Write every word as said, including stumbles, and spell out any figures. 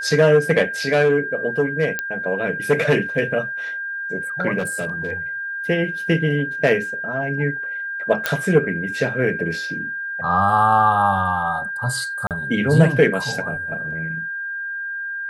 違う世界、違う、音にね、なんかわかんない異世界みたいな作りだっそうですたんで、よね。定期的に行きたいです。ああいう、まあ、活力に満ち溢れてるし、ああ、確かにいろんな人いました人口がね。からね。